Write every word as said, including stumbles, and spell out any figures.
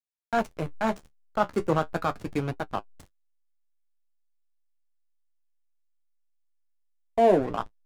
S N S kaksituhattakaksikymmentäkaksi. Oula.